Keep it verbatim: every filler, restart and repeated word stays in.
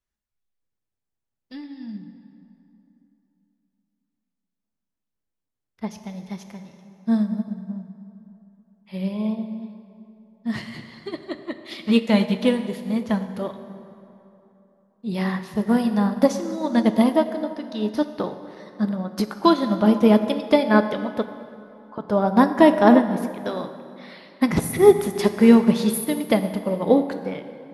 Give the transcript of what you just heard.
うん。確かに確かに。うんうんうん。へえ。理解できるんですね、ちゃんと。いやー、すごいな。私もなんか大学の時、ちょっと、あの、塾講師のバイトやってみたいなって思ったことは何回かあるんですけど、なんかスーツ着用が必須みたいなところが多くて、